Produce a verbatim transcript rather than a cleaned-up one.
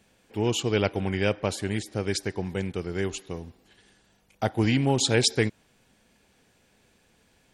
Virtuoso de la comunidad pasionista de este convento de Deusto, acudimos a este